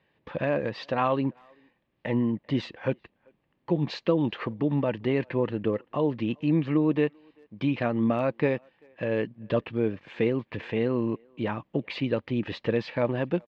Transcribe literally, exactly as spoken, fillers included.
hè, straling. En het is het constant gebombardeerd worden door al die invloeden die gaan maken uh, dat we veel te veel ja, oxidatieve stress gaan hebben.